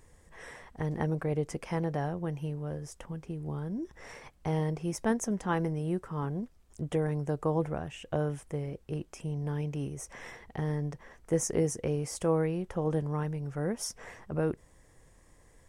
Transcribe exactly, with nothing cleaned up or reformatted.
and emigrated to Canada when he was twenty-one. And he spent some time in the Yukon during the gold rush of the eighteen nineties. And this is a story told in rhyming verse about